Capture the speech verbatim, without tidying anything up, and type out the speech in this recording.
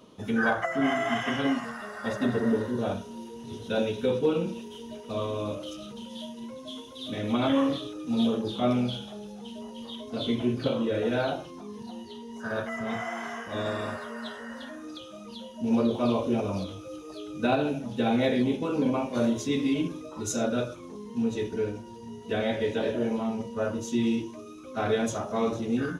mungkin waktu mungkin kan pasti berbenturan, dan Nike pun uh, memang memerlukan tapi juga biaya, sangat-sangat uh, memerlukan waktu yang lama. Dan janger ini pun memang tradisi di desa adat Muncitra. Janger Kecak itu memang tradisi tarian sakral di sini.